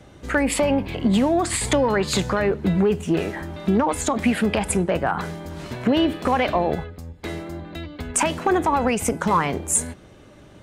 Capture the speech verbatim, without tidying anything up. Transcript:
Proofing your story to grow with you, not stop you from getting bigger. We've got it all. Take one of our recent clients.